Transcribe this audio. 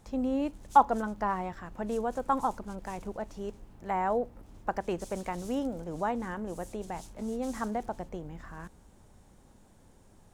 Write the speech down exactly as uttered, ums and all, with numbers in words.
ทีนี้ออกกำลังกายอะค่ะพอดีว่าจะต้องออกกำลังกายทุกอาทิตย์แล้วปกติจะเป็นการวิ่งหรือว่ายน้ำหรือว่าตีแบดอันนี้ยังทำได้ปกติไหมคะ